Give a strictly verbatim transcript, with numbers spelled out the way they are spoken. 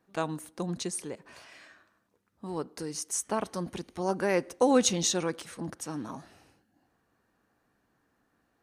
там в том числе. Вот, то есть старт, он предполагает очень широкий функционал.